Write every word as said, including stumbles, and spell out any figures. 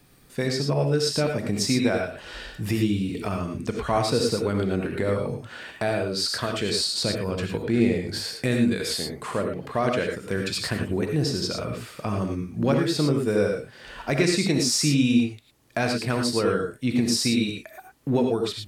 faces all this stuff. I can see that the um, the process that women undergo as conscious psychological beings in this incredible project that they're just kind of witnesses of. Um, what are some of the, I guess you can see, as a counselor, you can see what works